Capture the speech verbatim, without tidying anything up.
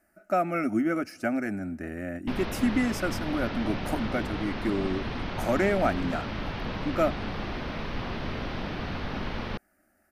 감을 의회가 주장을 했는데 이게 티비에서 쓴 거였던 거, 그러니까 저기 그 거래용 아니냐. 그러니까